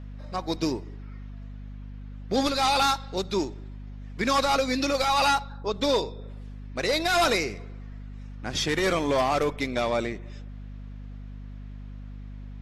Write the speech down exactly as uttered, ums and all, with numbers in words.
నాకు వద్దు. పువ్వులు కావాలా? వద్దు. వినోదాలు విందులు కావాలా? వద్దు. మరి ఏం కావాలి? నా శరీరంలో ఆరోగ్యం కావాలి,